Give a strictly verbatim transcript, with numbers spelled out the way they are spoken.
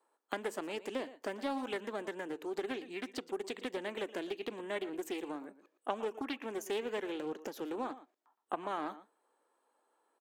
அந்த சமயத்துல தஞ்சாவூர்ல இருந்து வந்திருந்த அந்த தூதர்கள் இடிச்சு புடிச்சுக்கிட்டு ஜனங்களை தள்ளிக்கிட்டு முன்னாடி வந்து சேருவாங்க. அவங்க கூட்டிட்டு வந்த சேவகர்கள் ஒருத்தன் சொல்லுவான், அம்மா